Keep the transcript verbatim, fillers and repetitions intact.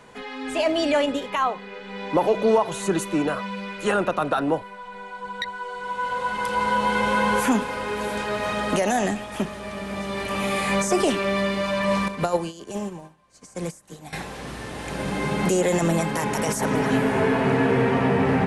Si Emilio, hindi ikaw. Makukuha ko si Celestina. Yan ang tatandaan mo. Hmm. Ganon, ah. Sige. Bawiin mo si Celestina. Di rin naman yan tatagal sa buhay.